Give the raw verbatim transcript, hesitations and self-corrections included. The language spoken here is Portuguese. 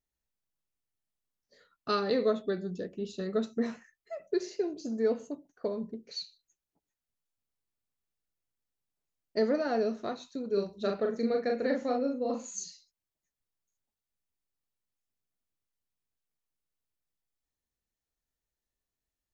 Ah, eu gosto bem do Jackie Chan, gosto bem dos filmes dele, são cómicos. É verdade, ele faz tudo, ele já partiu uma catrefada de ossos.